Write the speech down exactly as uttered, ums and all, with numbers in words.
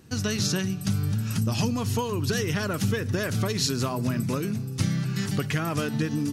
As they say, the homophobes, they had a fit. Their faces all went blue. But Carver didn't